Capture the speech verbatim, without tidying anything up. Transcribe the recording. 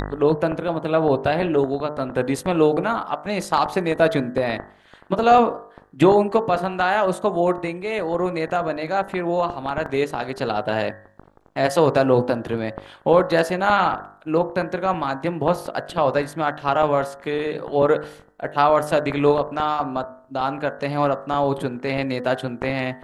तो लोकतंत्र का मतलब होता है लोगों का तंत्र, जिसमें लोग ना अपने हिसाब से नेता चुनते हैं। मतलब जो उनको पसंद आया उसको वोट देंगे और वो नेता बनेगा, फिर वो हमारा देश आगे चलाता है। ऐसा होता है लोकतंत्र में। और जैसे ना लोकतंत्र का माध्यम बहुत अच्छा होता है, जिसमें अठारह वर्ष के और अठारह वर्ष से अधिक लोग अपना मतदान करते हैं और अपना वो चुनते हैं, नेता चुनते हैं।